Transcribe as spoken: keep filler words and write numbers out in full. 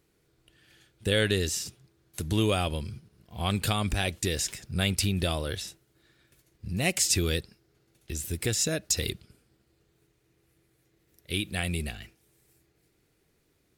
There it is. The Blue Album on compact disc, nineteen dollars. Next to it is the cassette tape, eight ninety-nine.